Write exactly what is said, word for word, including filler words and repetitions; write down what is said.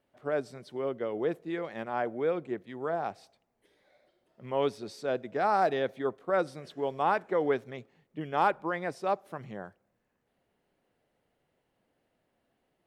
presence will go with you, and I will give you rest." And Moses said to God, "If your presence will not go with me, do not bring us up from here."